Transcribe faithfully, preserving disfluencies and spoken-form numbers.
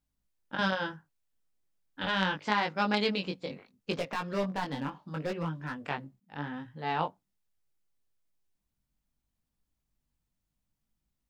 อา อา ใช่ ก็ไม่ได้มีกิจ กิจกรรมร่วมกันอะเนาะ มันก็อยู่ห่าง ๆ กัน อา แล้ว